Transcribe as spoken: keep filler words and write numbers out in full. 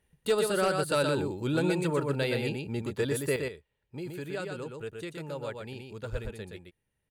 అత్యవసర దశలు ఉల్లంఘించబడుతున్నాయని మీకు తెలిస్తే, మీ ఫిర్యాదులో ప్రత్యేకంగా వాటిని ఉదహరించండి.